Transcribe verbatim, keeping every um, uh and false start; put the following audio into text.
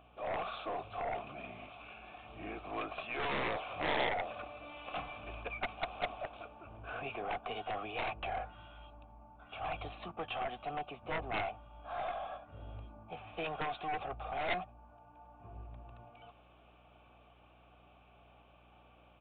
also told me it was your fault. Krieger updated the reactor. Tried to supercharge it to make his deadline. If Thing goes through with her plan,